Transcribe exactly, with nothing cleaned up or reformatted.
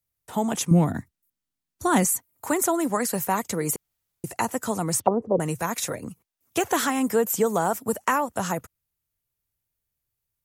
so much more. Plus, Quince only works with factories with ethical and responsible manufacturing. Get the high-end goods you'll love without the high